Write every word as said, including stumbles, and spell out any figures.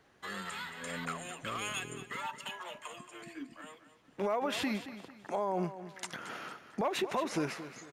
Why was she, um, why would she post this?